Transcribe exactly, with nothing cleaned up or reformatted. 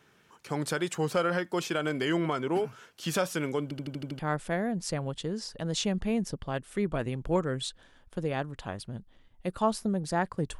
경찰이 조사를 할 것이라는 내용만으로 기사 쓰는 건 car fare and sandwiches and the champagne supplied free by the importers for the advertisement. It cost them exactly